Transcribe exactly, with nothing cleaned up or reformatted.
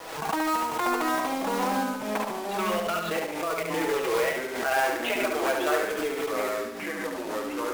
That's it. If I can do it, check out the website.